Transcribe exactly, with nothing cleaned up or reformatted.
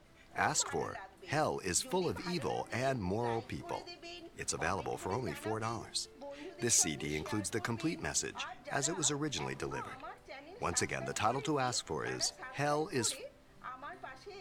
Ask for Hell is Full of Evil and Moral People. It's available for only four dollars. This C D includes the complete message as it was originally delivered. Once again, the title to ask for is Hell is